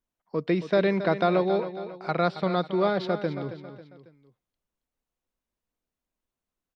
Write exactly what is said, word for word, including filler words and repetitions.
Oteizaren katalogo arrazonatua esaten du.